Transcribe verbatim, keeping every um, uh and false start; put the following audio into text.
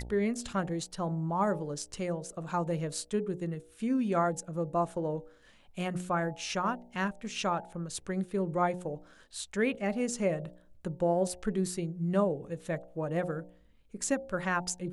Experienced hunters tell marvelous tales of how they have stood within a few yards of a buffalo and fired shot after shot from a Springfield rifle straight at his head, the balls producing no effect whatever, except perhaps a